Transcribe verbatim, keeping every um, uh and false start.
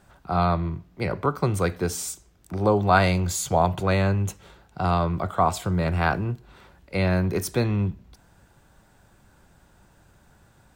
Um, you know, Brooklyn's like this low-lying swampland um, across from Manhattan, and it's been